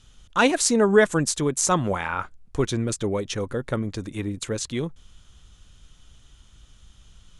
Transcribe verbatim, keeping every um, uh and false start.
I have seen a reference to it somewhere, put in Mister Whitechoker, coming to the idiot's rescue.